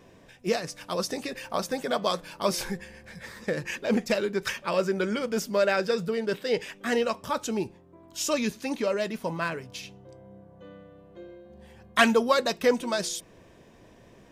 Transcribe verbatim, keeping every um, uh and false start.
Yes, I was thinking, I was thinking about, I was, let me tell you this, I was in the loo this morning, I was just doing the thing, and it occurred to me, so you think you're ready for marriage? And the word that came to my